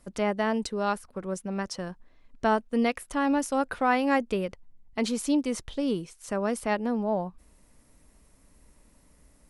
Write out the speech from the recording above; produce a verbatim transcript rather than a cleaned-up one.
not dare then to ask what was the matter. But the next time I saw her crying I did, and she seemed displeased, so I said no more.